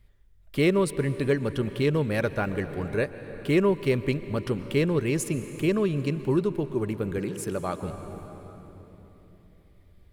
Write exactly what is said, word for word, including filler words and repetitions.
Canoe ஸ்பிரிண்ட்கள் மற்றும் canoe மேரத்தான்கள் போன்ற canoe camping மற்றும் கேனோ ரேசிங் கேனோயிங்கின் பொழுதுபோக்கு வடிவங்களில் சிலவாகும்.